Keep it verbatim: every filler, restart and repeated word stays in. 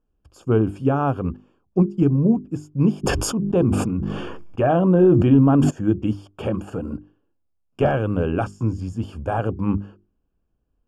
zwölf Jahren, und ihr Mut ist nicht zu dämpfen. Gerne will man für dich kämpfen. Gerne lassen sie sich werben